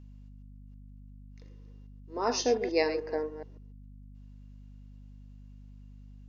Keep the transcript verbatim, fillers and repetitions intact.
маша бьянка